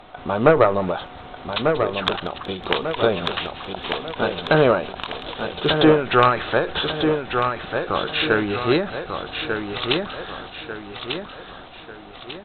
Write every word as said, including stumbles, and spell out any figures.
My mobile number. My mobile number is not people. Thing. Right. Anyway, right. just anyway. doing a dry fit. Just anyway. doing a dry fit. Thought I'd show you here. Thought I'd show you here. Show you here.